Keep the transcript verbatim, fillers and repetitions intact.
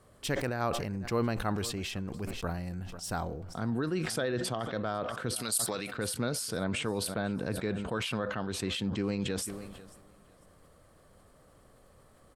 check it out and enjoy my conversation with Brian Sowell. I'm really excited to talk about Christmas, Bloody Christmas, and I'm sure we'll spend a good portion of our conversation doing just